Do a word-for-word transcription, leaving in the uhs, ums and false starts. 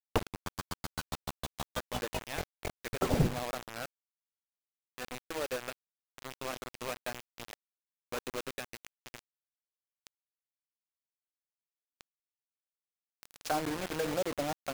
adanya ketemu lima orang hal dan itu adalah runtuhan-runtuhan cantik, batu-batu cantik. Seandainya benar-benar di tengah